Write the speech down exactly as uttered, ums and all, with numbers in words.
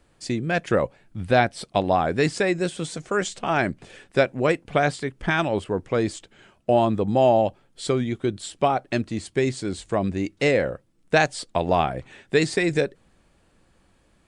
See, Metro, that's a lie. They say this was the first time that white plastic panels were placed on the mall so you could spot empty spaces from the air. That's a lie. They say that